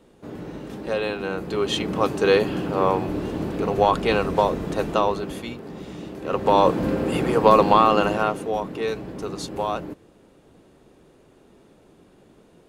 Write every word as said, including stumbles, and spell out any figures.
Head in and do a sheep hunt today. Um, gonna walk in at about ten thousand feet. Got about maybe about a mile and a half walk in to the spot.